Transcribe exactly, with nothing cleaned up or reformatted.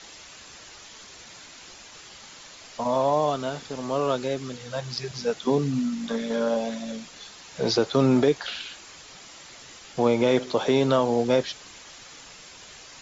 اه انا اخر مرة جايب من هناك زيت زيتون، آه، زيتون بكر، وجايب طحينة وجايب